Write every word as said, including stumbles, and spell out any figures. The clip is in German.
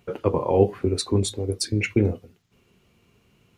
aber auch für das Kunstmagazin Springerin.